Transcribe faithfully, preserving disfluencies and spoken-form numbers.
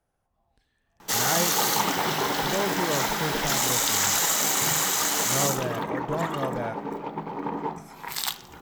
I, for those who are first time listeners, know that, or don't know that,